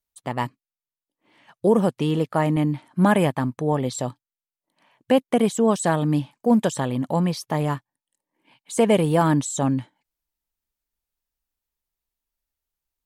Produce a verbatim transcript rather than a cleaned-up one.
Urho Tiilikainen, Marjatan puoliso, Petteri Suosalmi, kuntosalin omistaja, Severi Jansson,